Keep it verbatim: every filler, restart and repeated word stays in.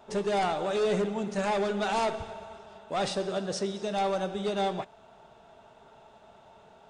المبتدأ وإليه المنتهى والمآب، وأشهد أن سيدنا ونبينا محمد